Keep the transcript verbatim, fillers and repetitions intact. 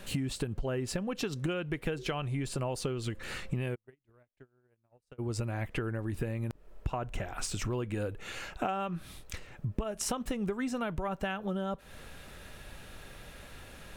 Huston plays him, which is good because John Huston also is a you know great director and also was an actor and everything. And podcast is really good. Um, but something, the reason I brought that one up,